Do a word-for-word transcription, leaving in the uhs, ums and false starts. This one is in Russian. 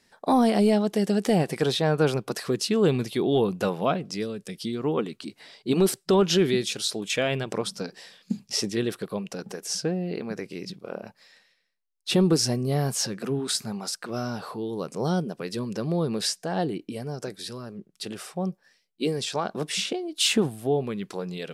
Ой, а я вот это, вот это. Короче, она тоже подхватила, и мы такие, о, давай делать такие ролики. И мы в тот же вечер случайно просто сидели в каком-то ТЦ, и мы такие, типа, чем бы заняться, грустно, Москва, холод, ладно, пойдем домой. Мы встали, и она вот так взяла телефон и начала, вообще ничего мы не планировали.